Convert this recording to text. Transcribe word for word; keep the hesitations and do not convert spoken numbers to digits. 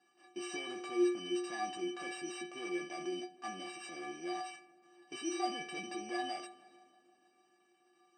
The shorter policeman is trying to impress his superior by being unnecessarily rough. If you had a tend to run up